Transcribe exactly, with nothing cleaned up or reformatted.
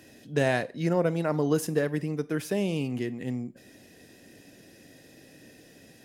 that, you know what I mean? I'm gonna listen to everything that they're saying and and